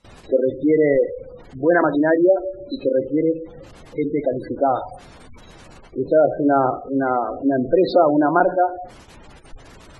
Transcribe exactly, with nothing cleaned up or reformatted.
que requiere buena maquinaria y que requiere gente calificada. Esta es una, una, una empresa, una marca